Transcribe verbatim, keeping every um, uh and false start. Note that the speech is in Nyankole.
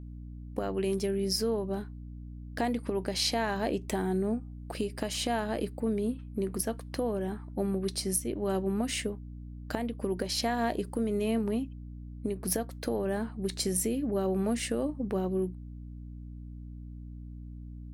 bwaburengyerizooba kandi kuruga shaaha itaano kuhika shaaha ikumi niguza kutoora omu bukizi bwa bumosho kandi kuruga shaaha ikumi n'emwe niguza kutoora bukizi bwa bumosho bwa burugwa.